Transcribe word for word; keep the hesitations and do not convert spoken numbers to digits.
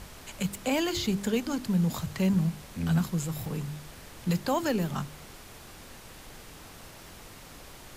את אלה שהטרידו את מנוחתנו, mm-hmm. אנחנו זוכרים. לטוב ולרע.